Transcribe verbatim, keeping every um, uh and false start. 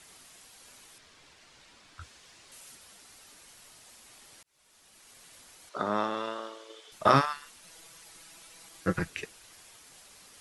あー、あー、なんだっけ。